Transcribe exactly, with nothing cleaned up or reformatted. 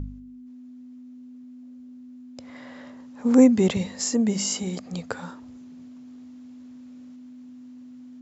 выбери собеседника